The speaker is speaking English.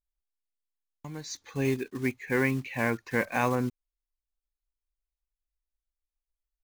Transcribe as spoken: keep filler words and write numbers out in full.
Thomas played recurring character Alan